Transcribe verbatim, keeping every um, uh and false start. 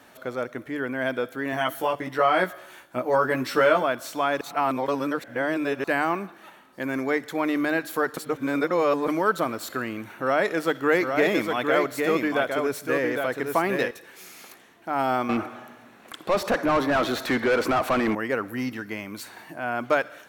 because I had a computer in there. I had the three and a half floppy drive, uh, Oregon Trail. I'd slide on the little there and they'd down, and then wait twenty minutes for it to, and then there'd be some words on the screen, right? It's a great right? game. A like great I would still game. do that like to this day if I could find day. it. Um, Plus, technology now is just too good. It's not fun anymore. You got to read your games. Uh, but